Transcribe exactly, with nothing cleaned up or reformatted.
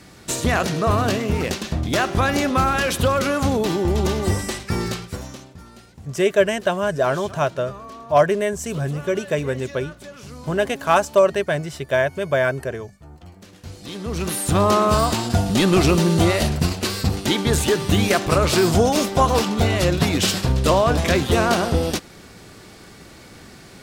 Не одной, я понимаю, что живу। जेकॾहिं तव्हां ॼाणो था त ऑर्डिनेंस जी भञिकड़ी कई वञे पई, हुन खे ख़ासि तौर ते पंहिंजी शिकायत में बयानु करियो। Не нужен сон, не нужен мне, и без еды я проживу вполне, лишь только я